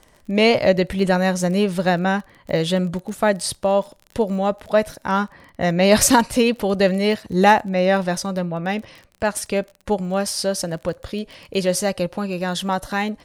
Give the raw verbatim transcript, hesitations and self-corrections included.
Mais euh, depuis les dernières années, vraiment, euh, j'aime beaucoup faire du sport pour moi, pour être en euh, meilleure santé, pour devenir la meilleure version de moi-même, parce que pour moi, ça, ça n'a pas de prix. Et je sais à quel point que quand je m'entraîne,